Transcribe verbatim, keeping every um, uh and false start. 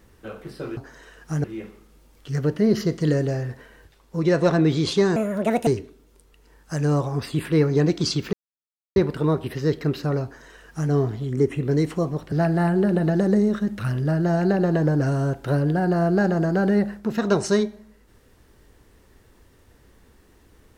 Alors, qu'est-ce que ça veut Alors, dire Gavoter, c'était le, le... au lieu d'avoir un musicien, euh, gavoter. Alors, on sifflait, il y en a qui sifflaient, autrement qui faisaient comme ça, là. Alors, il les filme des fois, la la la la la la la, tra la la la la la la la, tra la la la la la la, pour faire danser.